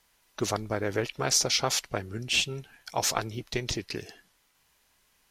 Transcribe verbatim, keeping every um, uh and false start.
Gewann bei der Weltmeisterschaft bei München auf Anhieb den Titel.